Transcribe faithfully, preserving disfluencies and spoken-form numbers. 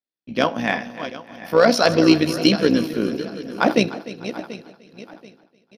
Don't have. For us, I believe it's deeper than food. I think